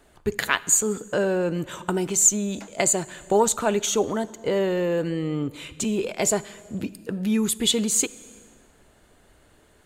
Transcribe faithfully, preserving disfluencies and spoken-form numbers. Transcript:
begrænset, øh, og man kan sige, altså vores kollektioner, øh, de, altså vi, vi er jo specialiseret